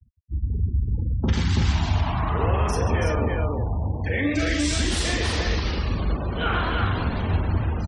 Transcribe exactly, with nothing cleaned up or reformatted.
天外水星